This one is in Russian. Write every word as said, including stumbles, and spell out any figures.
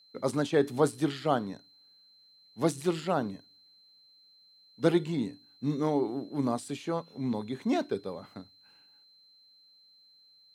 означает воздержание. Воздержание. Дорогие, но у нас еще у многих нет этого.